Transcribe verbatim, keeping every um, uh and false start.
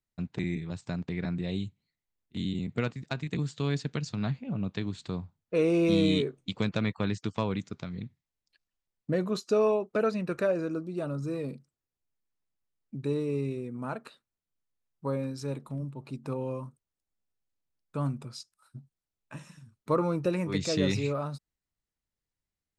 bastante, bastante grande ahí. Y, pero a ti, ¿a ti te gustó ese personaje o no te gustó? Y, Eh, y cuéntame cuál es tu favorito también. Me gustó, pero siento que a veces los villanos de, de Mark pueden ser como un poquito tontos. Por muy inteligente Uy, que haya sí. sido, ah,